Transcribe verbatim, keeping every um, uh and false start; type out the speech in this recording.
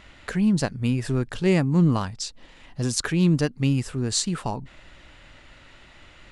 screams at me through a clear moonlight, as it screamed at me through a sea fog.